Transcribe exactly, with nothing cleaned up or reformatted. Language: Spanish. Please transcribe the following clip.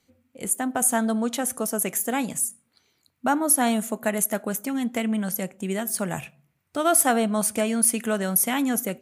están pasando muchas cosas extrañas. Vamos a enfocar esta cuestión en términos de actividad solar. Todos sabemos que hay un ciclo de once años de